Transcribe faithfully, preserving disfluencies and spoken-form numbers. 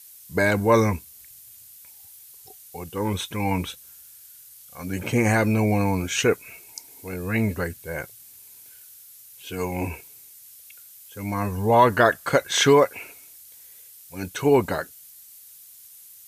bad weather or thunderstorms, um, they can't have no one on the ship when it rains like that. So, so my vlog got cut short when the tour got